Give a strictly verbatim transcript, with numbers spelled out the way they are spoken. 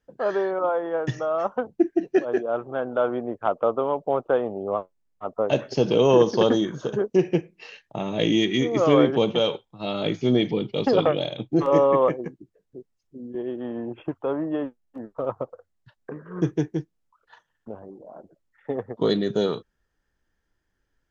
अरे भाई अंडा, भाई यार मैं अंडा भी नहीं खाता तो मैं पहुंचा ही नहीं वहां तक। अच्छा अच्छा, ओ सॉरी। हाँ ये इ- इसमें नहीं पहुंच भाई। पाया। हाँ इसमें नहीं पहुंच पाया, समझ में हाँ आया। भाई, यही तभी यही था। नहीं यार। कोई नहीं तो।